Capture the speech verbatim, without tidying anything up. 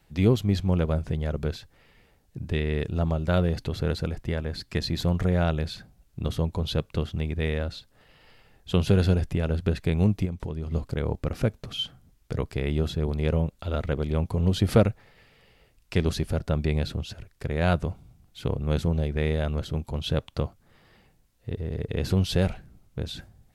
Dios mismo le va a enseñar, ¿ves?, de la maldad de estos seres celestiales, que si son reales, no son conceptos ni ideas. Son seres celestiales, ves, que en un tiempo Dios los creó perfectos, pero que ellos se unieron a la rebelión con Lucifer, que Lucifer también es un ser creado. So, no es una idea, no es un concepto, eh, es un ser, ¿ves?